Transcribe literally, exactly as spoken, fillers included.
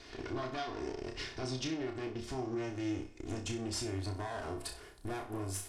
like that, as a junior, then before really the junior series evolved, that was